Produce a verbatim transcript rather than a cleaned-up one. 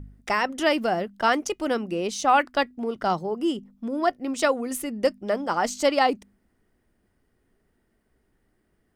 Cab driver ಕಾಂಚೀಪುರಂಗೆ shortcut ಮೂಲ್ಕ ಹೋಗಿ ಮೂವತ್ತು ನಿಮ್ಷ ಉಳ್ಸಿದ್ದಕ್ ನಂಗ್ ಆಶ್ಚರ್ಯ ಆಯ್ತು!